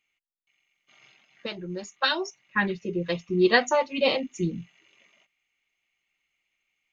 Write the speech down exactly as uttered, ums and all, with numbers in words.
Wenn du Mist baust, kann ich dir die Rechte jederzeit wieder entziehen.